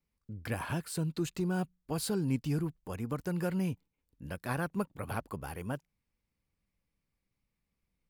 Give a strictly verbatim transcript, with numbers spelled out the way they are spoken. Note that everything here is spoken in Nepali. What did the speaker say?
ग्राहक सन्तुष्टिमा पसल नीतिहरू परिवर्तन गर्ने नकारात्मक प्रभावको बारेमा